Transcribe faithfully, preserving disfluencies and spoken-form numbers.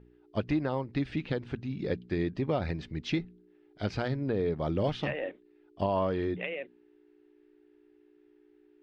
Og det navn, det fik han, fordi at øh, det var hans métier. Altså, han øh, var losser. Ja, ja. Og, øh, ja, ja.